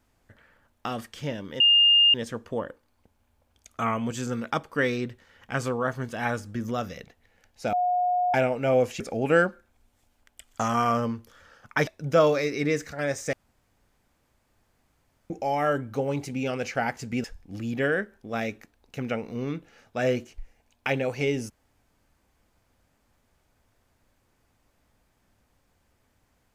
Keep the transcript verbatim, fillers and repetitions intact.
of Kim in its report, um, which is an upgrade as a reference as beloved. So I don't know if she's older. Um, I though it, it is kind of sad. You are going to be on the track to be leader like Kim Jong-un. Like, I know his